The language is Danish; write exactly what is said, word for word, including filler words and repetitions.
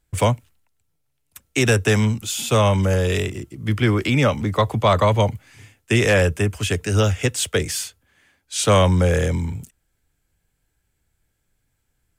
for. Et af dem, som øh, vi blev enige om, vi godt kunne bakke op om, det er det projekt, der hedder Headspace, som... Øh,